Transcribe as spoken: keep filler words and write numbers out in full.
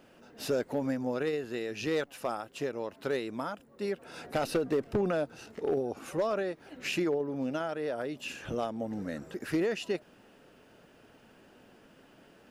să comemoreze jertfa celor trei martiri, ca să depună o floare și o lumânare aici la monument. Firește,